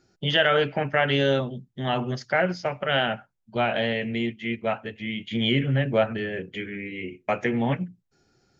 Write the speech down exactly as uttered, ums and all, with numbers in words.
Em geral, eu compraria um, um- algumas casas só para meio de guarda de dinheiro, né? Guarda de patrimônio.